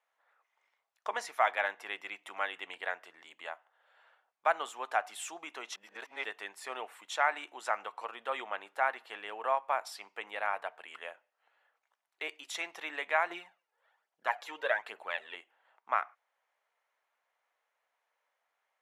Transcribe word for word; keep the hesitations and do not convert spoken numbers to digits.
Come si fa a garantire i diritti umani dei migranti in Libia? Vanno svuotati subito i centri di detenzione ufficiali usando corridoi umanitari che l'Europa si impegnerà ad aprire. E i centri illegali? Da chiudere anche quelli, ma